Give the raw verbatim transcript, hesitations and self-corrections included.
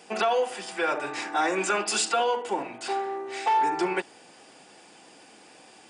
Drauf, ich werde einsam zu Staub und wenn du mich